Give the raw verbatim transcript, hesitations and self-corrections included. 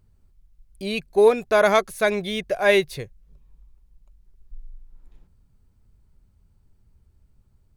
ई कोन तरहक संगीत अछि?